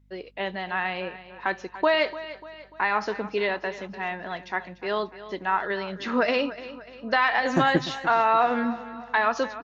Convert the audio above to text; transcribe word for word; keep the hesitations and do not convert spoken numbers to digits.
And then I had to quit. I also competed at that same time in like track and field. Did not really enjoy that as much. Um, I also